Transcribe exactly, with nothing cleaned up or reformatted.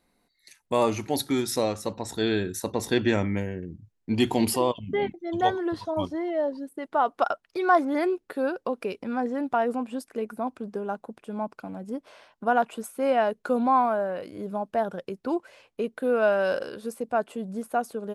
Bah, je pense que ça, ça passerait, ça passerait bien, mais dit comme Oui, ça, je sais, mais je vois même le pas. changer, euh, je sais pas. Pas- Imagine que, ok, imagine par exemple juste l'exemple de la Coupe du Monde qu'on a dit. Voilà, tu sais euh, comment euh, ils vont perdre et tout, et que, euh, je sais pas, tu dis ça sur les